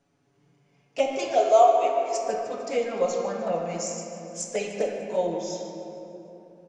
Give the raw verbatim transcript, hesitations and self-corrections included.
Getting along with Mister Putin was one of his stated goals.